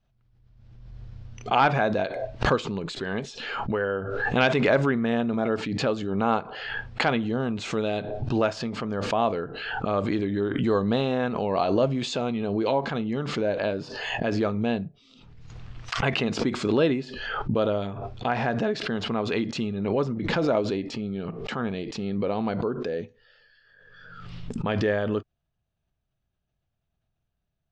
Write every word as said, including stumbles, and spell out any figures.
I've had that personal experience where, and I think every man, no matter if he tells you or not, kind of yearns for that blessing from their father of either you're, you're a man or I love you, son. You know, we all kind of yearn for that as, as young men. I can't speak for the ladies, but uh, I had that experience when I was eighteen, and it wasn't because I was eighteen, you know, turning eighteen, but on my birthday, my dad looked